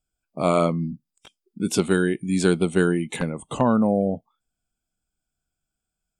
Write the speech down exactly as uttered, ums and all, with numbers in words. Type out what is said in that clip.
Um, it's a very, these are the very kind of carnal,